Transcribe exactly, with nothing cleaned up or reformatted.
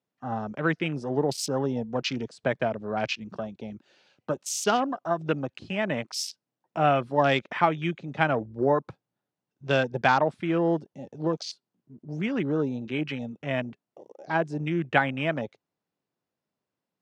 Um, everything's a little silly in what you'd expect out of a Ratchet and Clank game. But some of the mechanics of, like, how you can kinda warp the the battlefield, it looks really, really engaging and and adds a new dynamic